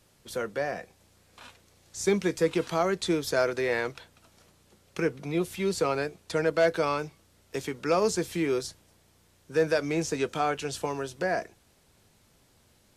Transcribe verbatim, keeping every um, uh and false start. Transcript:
are bad. Simply take your power tubes out of the amp, put a new fuse on it, turn it back on. If it blows the fuse, then that means that your power transformer is bad.